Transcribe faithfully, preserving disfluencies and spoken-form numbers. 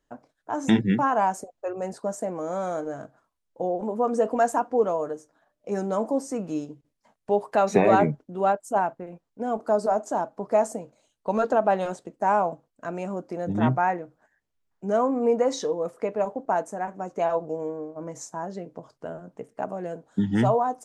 Caso uhum. parassem pelo menos com a semana, ou vamos dizer, começar por horas. Eu não consegui, por causa do, do WhatsApp. Não, por causa do WhatsApp. Porque assim, como eu trabalho em hospital, a minha rotina de uhum. trabalho não me deixou. Eu fiquei preocupada. Será que vai ter alguma mensagem importante? Eu ficava olhando uhum. só o WhatsApp.